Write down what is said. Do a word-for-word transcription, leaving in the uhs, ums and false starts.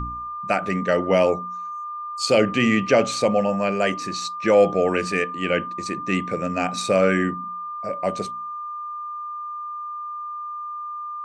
that didn't go well. So do you judge someone on their latest job, or is it, you know, is it deeper than that? So I, I just